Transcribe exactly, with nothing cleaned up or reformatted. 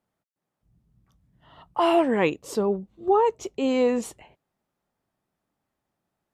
All right, so what is